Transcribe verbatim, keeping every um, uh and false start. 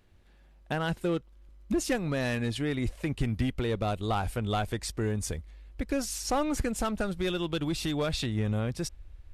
And I thought, this young man is really thinking deeply about life and life experiencing, because songs can sometimes be a little bit wishy-washy, you know, just